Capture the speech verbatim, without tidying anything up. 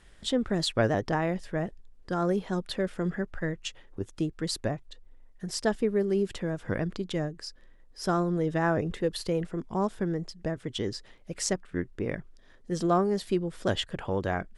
Much impressed by that dire threat, Dolly helped her from her perch with deep respect, and Stuffy relieved her of her empty jugs, solemnly vowing to abstain from all fermented beverages except root beer, as long as feeble flesh could hold out.